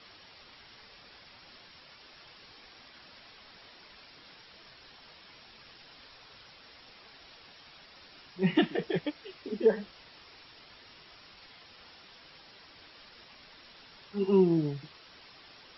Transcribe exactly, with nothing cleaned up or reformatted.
Iya. Mhm.